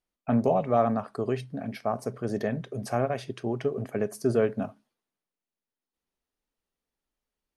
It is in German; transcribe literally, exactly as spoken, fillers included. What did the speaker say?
An Bord waren nach Gerüchten ein schwarzer Präsident und zahlreiche tote und verletzte Söldner.